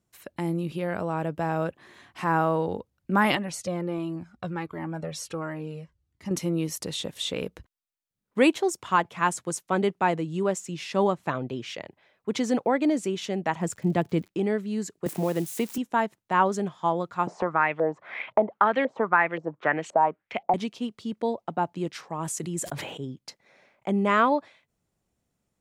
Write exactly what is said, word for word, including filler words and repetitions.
And you hear a lot about how my understanding of my grandmother's story continues to shift shape. Rachel's podcast was funded by the U S C Shoah Foundation, which is an organization that has conducted interviews with more than fifty-five thousand Holocaust survivors and other survivors of genocide to educate people about the atrocities of hate. And now